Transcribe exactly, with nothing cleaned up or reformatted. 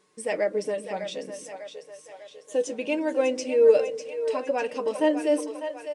that represent functions. So to begin, we're going to talk about a couple sentences